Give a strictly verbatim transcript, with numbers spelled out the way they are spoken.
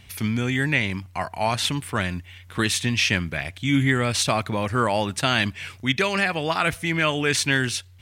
familiar name, our awesome friend, Kristen Schimbeck. You hear us talk about her all the time. We don't have a lot of female listeners